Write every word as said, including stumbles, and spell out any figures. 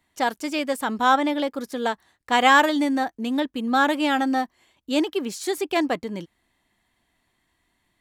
ചർച്ച ചെയ്ത സംഭാവനകളെക്കുറിച്ചുള്ള കരാറിൽ നിന്ന് നിങ്ങൾ പിന്മാറുകയാണെന്ന് എനിക്ക് വിശ്വസിക്കാൻ പറ്റുന്നില്ല.